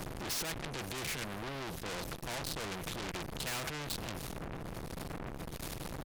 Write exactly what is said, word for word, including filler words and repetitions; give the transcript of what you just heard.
The second edition rulebook also included counters and